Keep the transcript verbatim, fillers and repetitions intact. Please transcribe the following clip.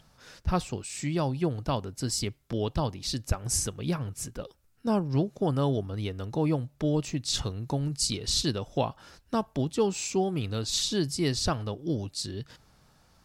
它所需要用到的这些波到底是长什么样子的。那如果呢，我们也能够用波去成功解释的话，那不就说明了世界上的物质